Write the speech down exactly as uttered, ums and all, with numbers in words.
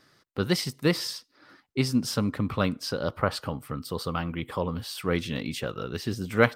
But this is this isn't some complaints at a press conference or some angry columnists raging at each other. This is the direct